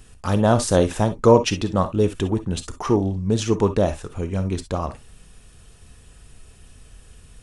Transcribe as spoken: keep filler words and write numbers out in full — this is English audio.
I now say, thank God she did not live to witness the cruel, miserable death of her youngest darling.